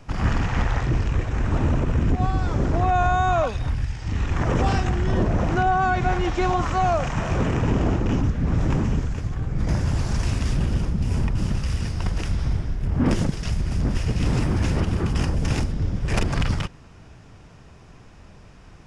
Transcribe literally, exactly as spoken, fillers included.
Wow! Non, il va me niquer mon sol!